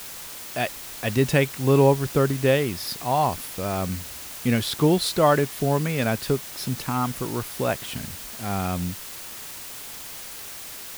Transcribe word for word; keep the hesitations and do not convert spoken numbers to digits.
I, I did take a little over thirty days off. Um, you know, school started for me, and I took some time for reflection. Um,